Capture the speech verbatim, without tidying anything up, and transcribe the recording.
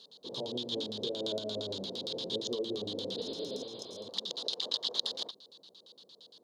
calming and uh, enjoy your